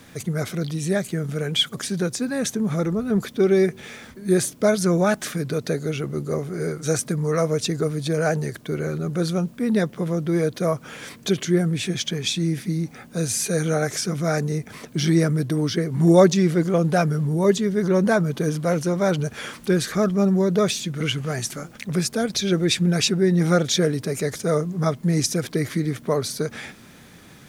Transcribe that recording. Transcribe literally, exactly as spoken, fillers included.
takim afrodyzjakiem wręcz. Oksytocyna jest tym hormonem, który jest bardzo łatwy do tego, żeby go zastymulować, jego wydzielanie, które no bez wątpienia powoduje to, że czujemy się szczęśliwi, zrelaksowani, żyjemy dłużej, młodziej wyglądamy, młodziej wyglądamy, to jest bardzo ważne. To jest hormon młodości, proszę Państwa. Wystarczy, żebyśmy na siebie nie warczeli, tak jak to ma miejsce w tej chwili w Polsce.